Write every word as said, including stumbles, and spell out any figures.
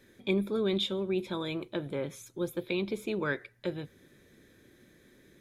Influential retelling of this was the fantasy work of